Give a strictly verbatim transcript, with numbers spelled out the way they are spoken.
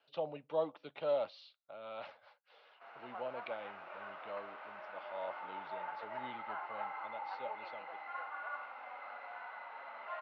Tom, we broke the curse. Uh, we won a game and we go into the half losing. It's a really good point, and that's certainly something.